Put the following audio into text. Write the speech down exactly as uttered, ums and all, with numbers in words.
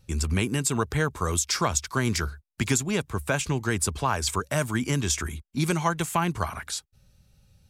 Millions of maintenance and repair pros trust Grainger because we have professional-grade supplies for every industry, even hard-to-find products.